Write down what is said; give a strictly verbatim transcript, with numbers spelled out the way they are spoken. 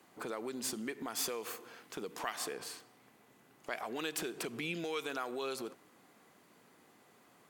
because I wouldn't submit myself to the process. Right? I wanted to, to be more than I was with